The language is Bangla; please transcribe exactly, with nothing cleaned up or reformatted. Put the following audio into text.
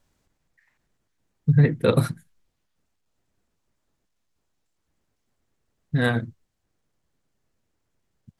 এই তো। হ্যাঁ